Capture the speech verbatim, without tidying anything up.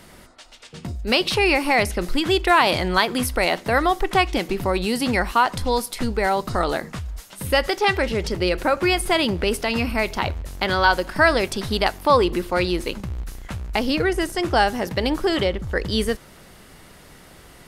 Make sure your hair is completely dry and lightly spray a thermal protectant before using your Hot Tools two-barrel curler. Set the temperature to the appropriate setting based on your hair type, and allow the curler to heat up fully before using. A heat-resistant glove has been included for ease of